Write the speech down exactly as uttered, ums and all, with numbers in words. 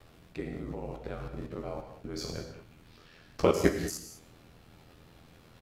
gegenüber der Mitbewerberlösungen. Trotzdem gibt es